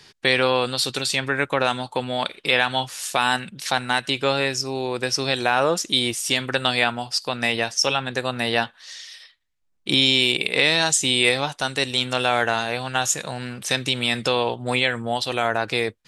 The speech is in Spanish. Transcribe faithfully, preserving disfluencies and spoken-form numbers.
pero nosotros siempre recordamos como éramos fan, fanáticos de su, de sus helados y siempre nos íbamos con ella, solamente con ella. Y es así, es bastante lindo, la verdad, es una, se- un sentimiento muy hermoso, la verdad, que